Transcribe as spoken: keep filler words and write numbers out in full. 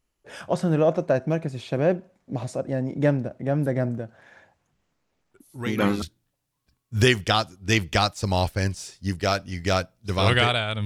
اصلا اللقطه بتاعت مركز الشباب ما حصل يعني جامده جامده جامده. Raiders, they've got they've got some offense. You've got you got Devontae. Got Adam